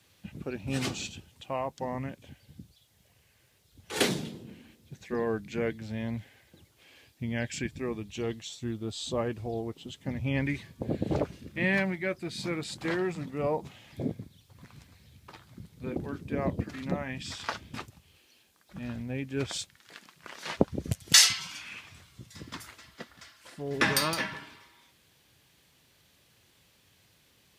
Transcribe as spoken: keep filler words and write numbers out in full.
put a hinged top on it to throw our jugs in. You can actually throw the jugs through this side hole, which is kind of handy. And we got this set of stairs we built that worked out pretty nice. And they just fold up.